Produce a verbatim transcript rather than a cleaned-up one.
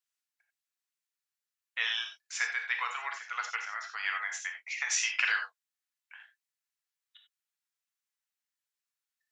El setenta y cuatro por ciento de las personas escogieron este. Sí, creo.